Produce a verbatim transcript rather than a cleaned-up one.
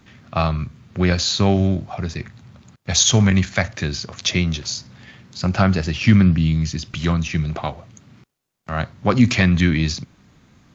um, we are so, how to say, there's so many factors of changes. Sometimes as a human beings, it's beyond human power. All right. What you can do is